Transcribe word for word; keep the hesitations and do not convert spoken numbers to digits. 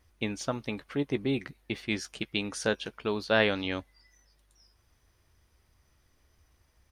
In something pretty big, if he's keeping such a close eye on you.